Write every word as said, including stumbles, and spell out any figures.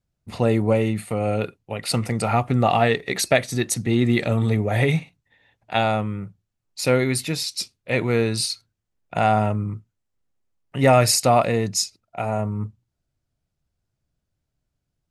play way for like something to happen that I expected it to be the only way. Um, so it was just it was um yeah, I started um